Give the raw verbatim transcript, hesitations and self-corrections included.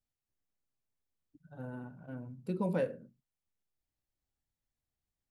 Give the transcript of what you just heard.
À, à, tức không phải.